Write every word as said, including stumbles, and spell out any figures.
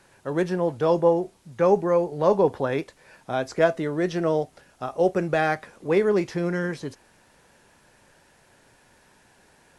original Dobro, Dobro logo plate. Uh, it's got the original uh, open back Waverly tuners. It's